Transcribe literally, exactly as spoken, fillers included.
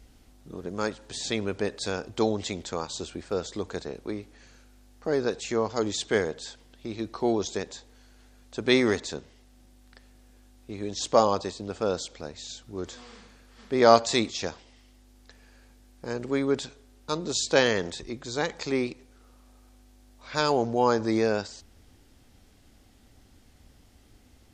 Lord, it might seem a bit uh, daunting to us as we first look at it. We pray that your Holy Spirit, he who caused it to be written, he who inspired it in the first place, would be our teacher, and we would understand exactly how and why the earth